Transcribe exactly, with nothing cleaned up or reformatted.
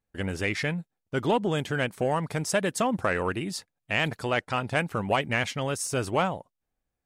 organization, the Global Internet Forum can set its own priorities and collect content from white nationalists as well.